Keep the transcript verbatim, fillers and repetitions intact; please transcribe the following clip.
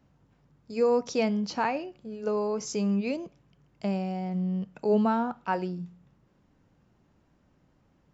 Yeo Kian Chai Loh Sin Yun and Omar Ali